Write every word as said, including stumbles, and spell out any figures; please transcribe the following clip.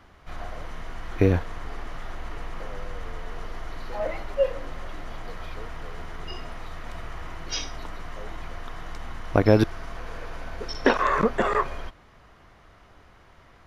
Yeah. Like I just